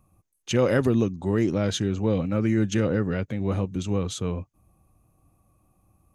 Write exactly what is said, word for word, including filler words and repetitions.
Gerald Everett looked great last year as well. Another year of Gerald Everett, I think, will help as well. So